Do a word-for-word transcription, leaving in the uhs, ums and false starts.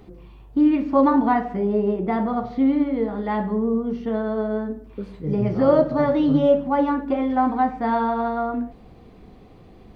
Il faut m'embrasser d'abord sur la bouche. Les autres riaient croyant qu'elle l'embrassa.